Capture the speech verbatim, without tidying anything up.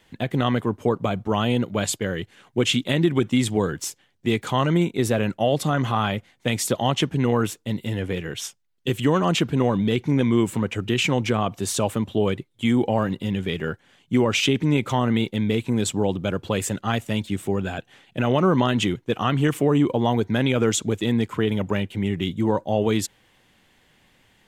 economic report by Brian Westbury, which he ended with these words: "The economy is at an all-time high thanks to entrepreneurs and innovators." If you're an entrepreneur making the move from a traditional job to self-employed, you are an innovator. You are shaping the economy and making this world a better place, and I thank you for that. And I want to remind you that I'm here for you along with many others within the Creating a Brand community. You are always